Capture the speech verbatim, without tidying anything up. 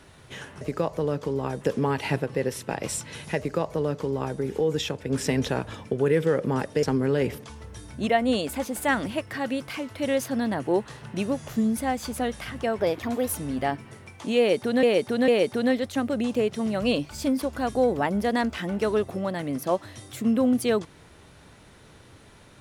Have you got the local library that might have a better space? Have you got the local library or the shopping centre or whatever it might be, some relief? 이란이 사실상 핵합의 탈퇴를 선언하고 미국 군사시설 타격을 경고했습니다. 이에 도널, 도널, 도널드 트럼프 미 대통령이 신속하고 완전한 반격을 공언하면서 중동 지역